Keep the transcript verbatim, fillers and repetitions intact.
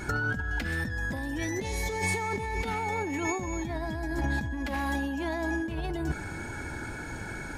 但愿你所求的都如愿，但愿你能。